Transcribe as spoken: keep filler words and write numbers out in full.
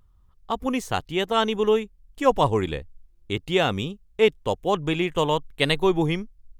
আপুনি ছাতি এটা আনিবলৈ কিয় পাহৰিলে? এতিয়া আমি এই তপত বেলিৰ তলত কেনেকৈ বহিম?